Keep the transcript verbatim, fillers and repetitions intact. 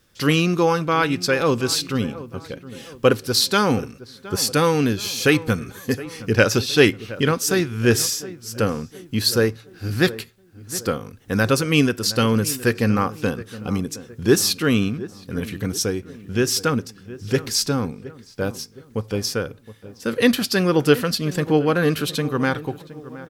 stream going by, you'd say, oh, this stream. Okay. But if the stone, the stone is shapen, it has a shape, you don't say this stone, you say thick stone. And that doesn't mean that the stone is thick and not thin. I mean, it's this stream, and then if you're going to say this stone, it's thick stone. That's what they said. It's an interesting little difference, and you think, well, what an interesting grammatical